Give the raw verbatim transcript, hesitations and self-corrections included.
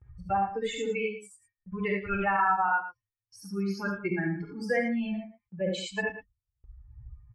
z Bartošovic bude prodávat svůj sortiment uzenin ve čtvrt